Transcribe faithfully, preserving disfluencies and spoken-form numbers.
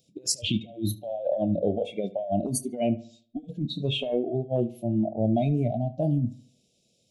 That's how she goes by on, or what she goes by on Instagram. Welcome to the show, all the way from Romania, and I don't even,